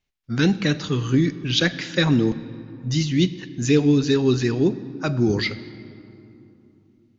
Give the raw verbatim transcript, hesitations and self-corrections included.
vingt-quatre rue Jacques Fernaud, dix-huit, zéro zéro zéro à Bourges